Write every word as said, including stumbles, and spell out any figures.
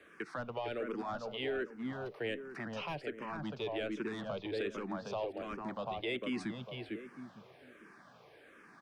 good friend of mine over the last year. year fantastic pod we did yesterday, if I do say so myself, talking about the Yankees. We